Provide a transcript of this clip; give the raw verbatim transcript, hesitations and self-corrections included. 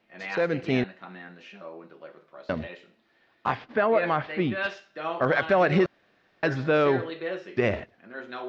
and ask seventeen to come in the show and deliver the presentation. I fell if at my feet, just don't or I fell at his, as though busy, dead. And there's no